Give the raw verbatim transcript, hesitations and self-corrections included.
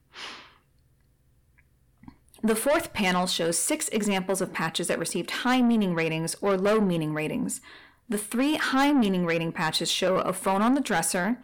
The fourth panel shows six examples of patches that received high meaning ratings or low meaning ratings. The three high meaning rating patches show a phone on the dresser,